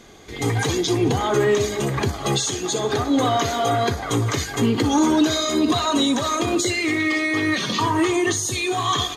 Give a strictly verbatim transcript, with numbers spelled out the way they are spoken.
空中巴瑞寻找港湾，不能把你忘记，爱的希望。